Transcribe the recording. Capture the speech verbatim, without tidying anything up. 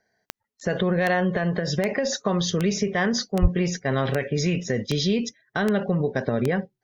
S'atorgaran tantes beques com sol·licitants complisquen els requisits exigits en la convocatòria.